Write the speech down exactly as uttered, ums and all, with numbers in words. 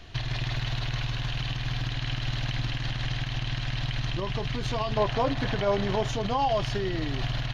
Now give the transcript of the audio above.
Donc on peut se rendre compte que ben, au niveau sonore, c'est